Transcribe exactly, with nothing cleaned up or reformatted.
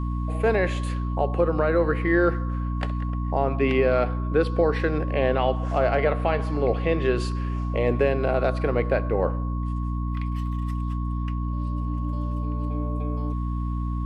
Finished, I'll put them right over here on the uh, this portion, and I'll I, I got to find some little hinges, and then uh, that's going to make that door.